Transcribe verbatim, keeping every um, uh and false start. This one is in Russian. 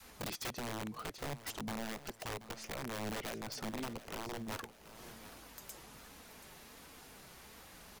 Действительно ли мы хотим, чтобы новое такое послание Генеральной Ассамблеи направила миру?